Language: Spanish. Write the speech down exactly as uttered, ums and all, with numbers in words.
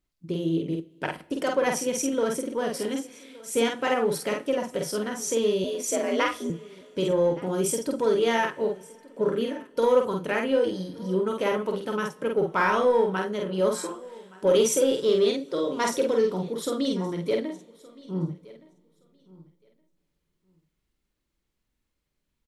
de, de práctica, por así decirlo, ese tipo de acciones, sean para buscar que las personas se, se relajen. Pero como dices tú, podría ocurrir todo lo contrario y, y uno quedar un poquito más preocupado o más nervioso por ese evento más que por el concurso mismo, ¿me entiendes? Mm.